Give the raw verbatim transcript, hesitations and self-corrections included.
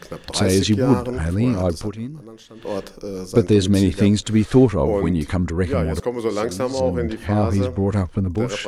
say as you would, Haley, I put in. But there's many things to be thought of when you come to reckon what and how he's brought up in the bush.